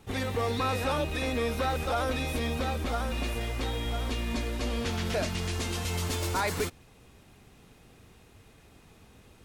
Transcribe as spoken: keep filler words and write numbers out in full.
From my something is a I